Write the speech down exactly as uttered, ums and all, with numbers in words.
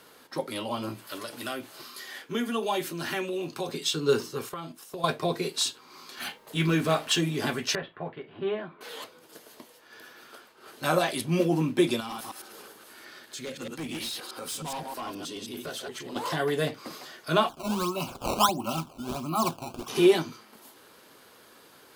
drop me a line and, and let me know. Moving away from the hand warming pockets and the, the front thigh pockets, you move up to, you have a chest pocket here. Now that is more than big enough to get the biggest of smartphones in, if that's what you want to carry there. And up on the left shoulder, you have another pocket here.